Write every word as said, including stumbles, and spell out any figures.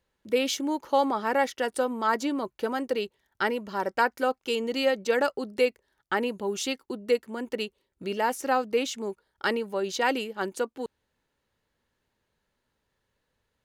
देशमुख हो महाराष्ट्राचो माजी मुख्यमंत्री आनी भारतांतलो केंद्रीय जड उद्देग आनी भौशीक उद्देग मंत्री विलासराव देशमुख आनी वैशाली हांचो पूत.